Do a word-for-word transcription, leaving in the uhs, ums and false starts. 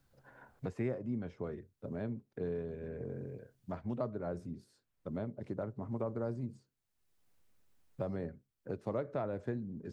بس هي قديمه شويه. تمام. آه محمود عبد العزيز. تمام، اكيد عارف محمود عبد العزيز. تمام. اتفرجت على فيلم